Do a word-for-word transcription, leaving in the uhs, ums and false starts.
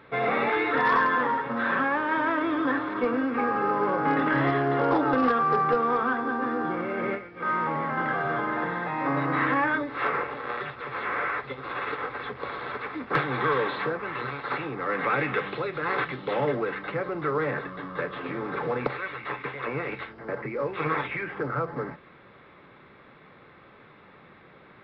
I'm asking you, Lord, to open up the door, yeah. Girls seven to eighteen are invited to play basketball with Kevin Durant. That's June twenty-seventh to twenty-eighth at the O. Houston Huffman